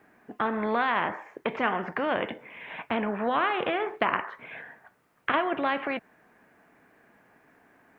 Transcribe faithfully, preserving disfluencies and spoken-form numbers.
unless it sounds good. And why is that? I would like for you